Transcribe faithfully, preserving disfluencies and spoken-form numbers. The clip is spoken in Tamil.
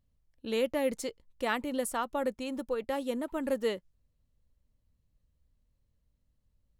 லேட் ஆயிடுச்சு, கேன்டீன்ல சாப்பாடு தீந்து போயிட்டா என்ன பண்றது?